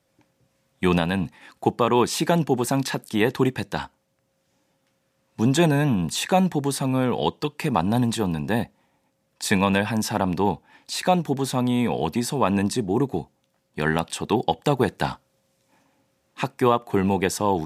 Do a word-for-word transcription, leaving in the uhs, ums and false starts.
요나는 곧바로 시간보부상 찾기에 돌입했다. 문제는 시간보부상을 어떻게 만나는지였는데 증언을 한 사람도 시간보부상이 어디서 왔는지 모르고 연락처도 없다고 했다. 학교 앞 골목에서